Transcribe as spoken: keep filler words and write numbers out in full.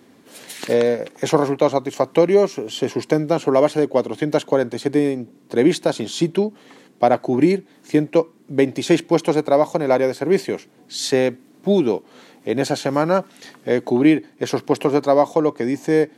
Eh, esos resultados satisfactorios se sustentan sobre la base de cuatrocientas cuarenta y siete entrevistas in situ para cubrir ciento veintiséis puestos de trabajo en el área de servicios. Se pudo en esa semana eh, cubrir esos puestos de trabajo, lo que dice